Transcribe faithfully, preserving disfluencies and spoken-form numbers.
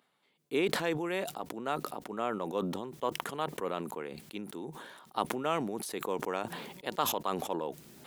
এই ঠাইবোৰে আপোনাক আপোনাৰ নগদ ধন তৎক্ষণাত প্ৰদান কৰে, কিন্তু আপোনাৰ মুঠ চেকৰ পৰা এটা শতাংশ লওক।